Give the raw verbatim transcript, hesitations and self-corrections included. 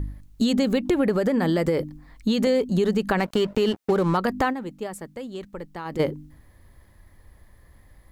இது விட்டுவிடுவது நல்லது. இது இறுதி கணக்கீட்டில் ஒரு மகத்தான வித்தியாசத்தை ஏற்படுத்தாது.